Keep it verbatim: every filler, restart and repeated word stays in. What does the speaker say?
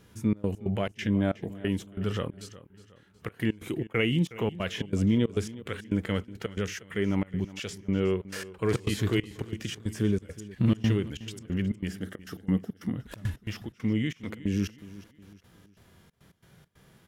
різного бачення української державності. Прихильники українського бачення змінювалися прихильниками тих, хто вважав, що Україна має бути частиною російської політичної цивілізації. Ну, очевидно, що це відмінність між Кравчуком і Кучмою, між Кучмою і Ющенком, між